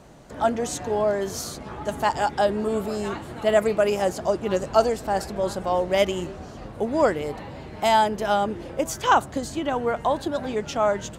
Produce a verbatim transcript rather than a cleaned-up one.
Underscores the fa a movie that everybody has, you know, the other festivals have already awarded. And um, it's tough because, you know, we're ultimately you're charged